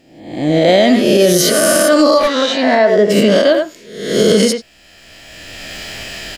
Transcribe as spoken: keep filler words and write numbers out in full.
And here's some more machine I have that filter.